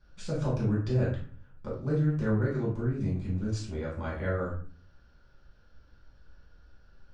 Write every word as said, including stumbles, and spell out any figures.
First I thought they were dead, but later their regular breathing convinced me of my error.